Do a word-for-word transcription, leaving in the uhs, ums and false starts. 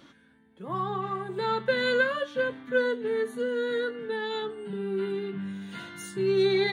Dans la belle je prenais un ami. Si